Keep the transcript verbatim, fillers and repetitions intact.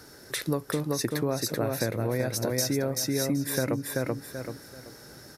Loko situas la fervoja stacio Simferopolo.